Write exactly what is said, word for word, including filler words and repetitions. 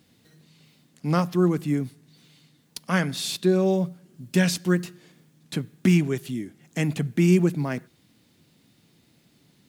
I'm not through with you. I am still desperate to be with you and to be with my